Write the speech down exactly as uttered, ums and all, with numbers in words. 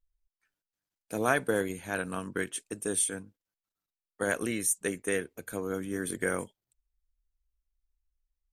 The library had an unabridged edition, or at least they did a couple of years ago.